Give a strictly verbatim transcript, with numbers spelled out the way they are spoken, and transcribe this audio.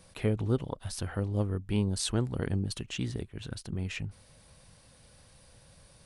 cared little as to her lover being a swindler in Mister Cheesacre's estimation.